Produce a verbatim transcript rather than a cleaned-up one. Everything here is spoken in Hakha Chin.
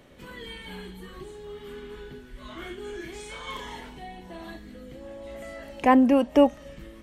Kan duh tuk.